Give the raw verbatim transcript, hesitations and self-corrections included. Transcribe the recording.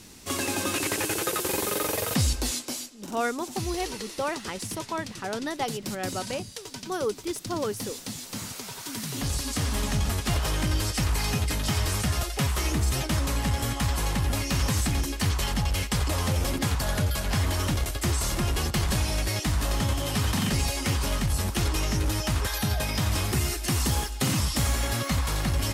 ধৰ্মসমূহে ভূতৰ হাস্যকৰ ধাৰণা দাঙি ধৰাৰ বাবে মই অতিষ্ঠ হৈছোঁ।